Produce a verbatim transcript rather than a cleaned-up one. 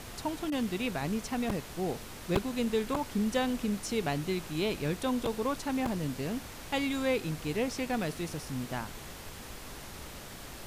청소년들이 많이 참여했고 외국인들도 김장김치 만들기에 열정적으로 참여하는 등 한류의 인기를 실감할 수 있었습니다.